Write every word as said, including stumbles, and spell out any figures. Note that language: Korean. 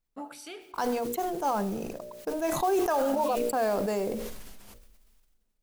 혹시? 아니요, 팬더 아니에요. 근데 거의 다 온 것 같아요. 네.